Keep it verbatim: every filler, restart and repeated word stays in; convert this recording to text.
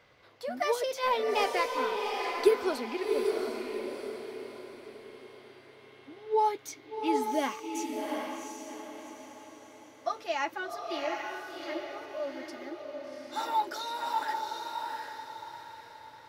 Do you guys what? see that in that background? Get it closer, get it closer. What is that? Okay, I found some deer. Time to go over to them. Oh god!